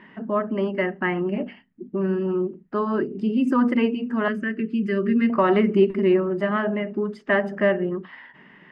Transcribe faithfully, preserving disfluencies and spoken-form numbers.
Afford नहीं कर पाएंगे। उम, तो यही सोच रही थी थोड़ा सा, क्योंकि जो भी मैं कॉलेज देख रही हूँ, जहाँ मैं पूछताछ कर रही हूँ,